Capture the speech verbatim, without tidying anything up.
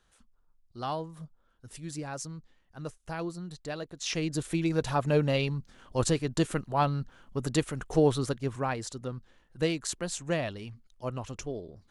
Love, enthusiasm, and the thousand delicate shades of feeling that have no name, or take a different one with the different causes that give rise to them, they express rarely or not at all.